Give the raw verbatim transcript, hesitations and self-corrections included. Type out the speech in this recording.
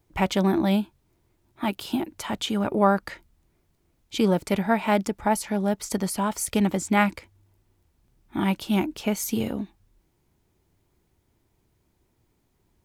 petulantly. "I can't touch you at work." She lifted her head to press her lips to the soft skin of his neck. "I can't kiss you."